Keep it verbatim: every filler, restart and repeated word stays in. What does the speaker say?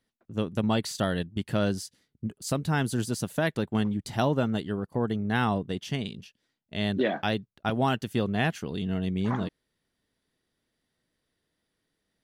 the the mic started, because sometimes there's this effect, like when you tell them that you're recording now, they change. And yeah. I I want it to feel natural, you know what I mean? Like